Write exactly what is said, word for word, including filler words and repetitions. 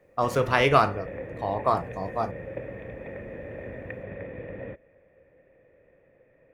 เอาเซอร์ไพรส์ก่อนแบบขอก่อนขอก่อน